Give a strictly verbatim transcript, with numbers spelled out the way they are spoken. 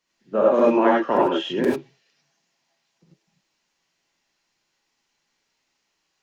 The home I promised you.